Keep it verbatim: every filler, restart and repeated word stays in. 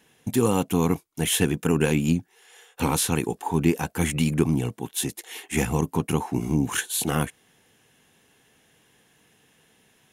Ventilátor, než se vyprodají, hlásali obchody a každý, kdo měl pocit, že horko trochu hůř snáší.